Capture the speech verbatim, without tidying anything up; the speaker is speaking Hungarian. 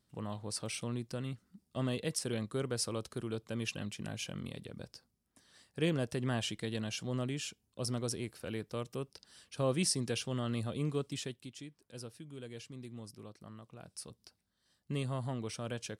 vonalhoz hasonlítani, amely egyszerűen körbeszaladt körülöttem és nem csinál semmi egyebet. Rém lett egy másik egyenes vonal is, az meg az ég felé tartott, s ha a vízszintes vonal néha ingott is egy kicsit, ez a függőleges mindig mozdulatlannak látszott. Néha hangosan recseg